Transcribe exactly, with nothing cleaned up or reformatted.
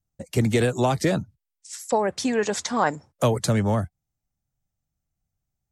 can get it locked in? For a period of time. Oh, tell me more.